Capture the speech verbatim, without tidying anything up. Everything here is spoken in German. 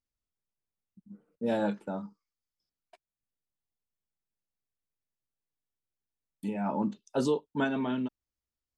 Ja, ja, klar. Ja, und also meiner Meinung nach